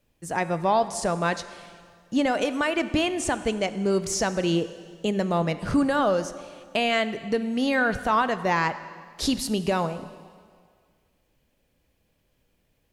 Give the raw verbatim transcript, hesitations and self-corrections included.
I've evolved so much. You know, it might have been something that moved somebody in the moment. Who knows? And the mere thought of that keeps me going.